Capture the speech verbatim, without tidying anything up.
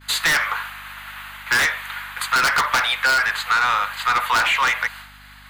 stem. Okay? It's not a campanita and it's not a it's not a flashlight.